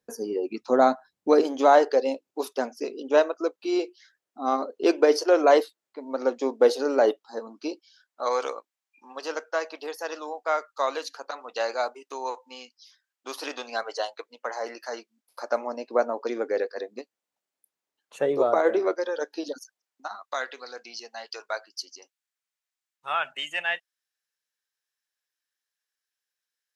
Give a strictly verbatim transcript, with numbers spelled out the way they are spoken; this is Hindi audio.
सही रहेगी। थोड़ा वो एंजॉय करें उस ढंग से। एंजॉय मतलब कि अ, एक बैचलर लाइफ, मतलब जो बैचलर लाइफ है उनकी। और मुझे लगता है कि ढेर सारे लोगों का कॉलेज खत्म हो जाएगा, अभी तो वो अपनी दूसरी दुनिया में जाएंगे, अपनी पढ़ाई लिखाई खत्म होने के बाद नौकरी वगैरह करेंगे। सही तो बात पार्टी है। वगैरह रखी जा सकती है ना, पार्टी वाला डीजे नाइट और बाकी चीजें। हाँ, डीजे नाइट